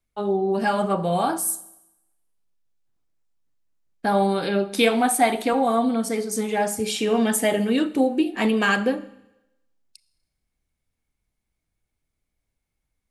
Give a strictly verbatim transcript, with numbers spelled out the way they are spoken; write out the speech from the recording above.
o Hell of a Boss. Então, eu- que é uma série que eu amo, não sei se você já assistiu, é uma série no YouTube, animada.